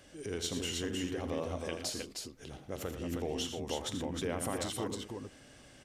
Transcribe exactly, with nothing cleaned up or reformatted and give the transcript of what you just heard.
øh, som sociale medier har været her altid, eller i hvert fald hele vores voksenliv. Det er faktisk fundet